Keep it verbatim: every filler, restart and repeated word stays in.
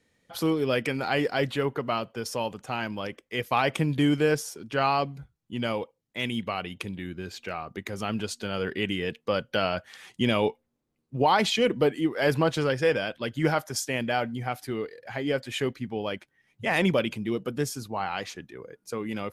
Absolutely. Like, and I, I joke about this all the time. Like, if I can do this job, you know, anybody can do this job because I'm just another idiot. But, uh, you know, why should, but as much as I say that, like, you have to stand out and you have to, you have to show people like, yeah, anybody can do it, but this is why I should do it. So, you know, if